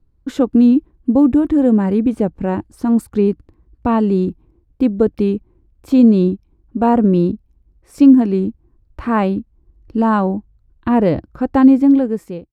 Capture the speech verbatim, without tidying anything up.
अश'कनि बौद्ध धोरोमारि बिजाबफ्रा संस्कृत, पाली, तिब्बती, चीनी, बार्मी, सिंहली, थाई, लाअ' आरो ख'टानीजों लोगोसे